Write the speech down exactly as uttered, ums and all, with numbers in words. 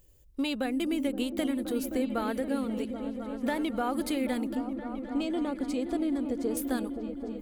మీ బండి మీద గీతలను చూస్తే బాధగా ఉంది. దాన్ని బాగుచేయడానికి నేను నాకు చేతనైనంత చేస్తాను.